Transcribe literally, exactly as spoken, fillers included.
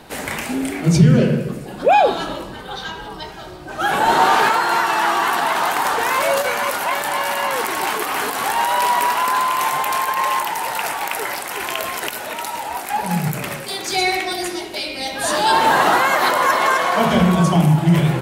Let's hear it. Woo!